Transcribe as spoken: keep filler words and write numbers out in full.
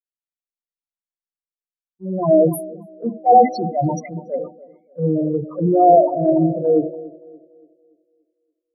Una vez, estaba chica más que todo, eh, como entre